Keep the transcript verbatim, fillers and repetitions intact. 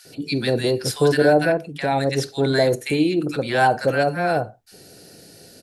कि मैं देख सोच सोच रहा रहा था था कि क्या क्या मेरी मेरी स्कूल स्कूल लाइफ लाइफ थी, थी, मतलब मतलब याद याद कर कर रहा रहा था। था।